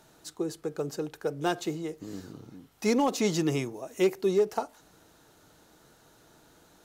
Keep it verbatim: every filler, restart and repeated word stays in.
इसको इस पे कंसल्ट करना चाहिए। तीनों चीज नहीं हुआ। एक तो ये था